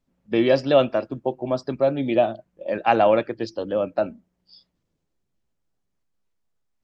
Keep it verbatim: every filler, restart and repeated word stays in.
debías levantarte un poco más temprano y mira eh, a la hora que te estás levantando.